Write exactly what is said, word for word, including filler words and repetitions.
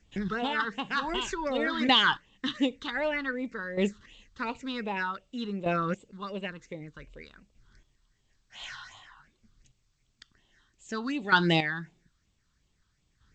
But our fourth one, clearly not. Carolina Reapers. Talk to me about eating those. What was that experience like for you? So we run there